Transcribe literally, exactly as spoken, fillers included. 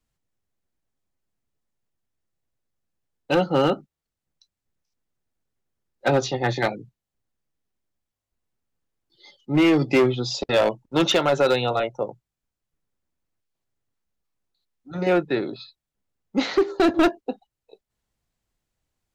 Aham, ela tinha rasgado. Meu Deus do céu. Não tinha mais aranha lá então. Meu Deus.